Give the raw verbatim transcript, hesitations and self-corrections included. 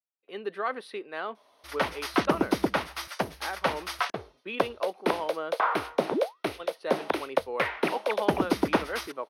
in the driver's seat now with a stunner at home, beating Oklahoma twenty-seven twenty-four. Oklahoma, the University of Oklahoma.